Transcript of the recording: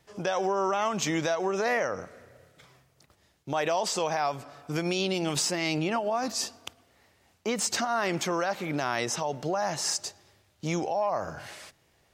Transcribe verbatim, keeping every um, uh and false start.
that were around you that were there. Might also have the meaning of saying, you know what? It's time to recognize how blessed you are.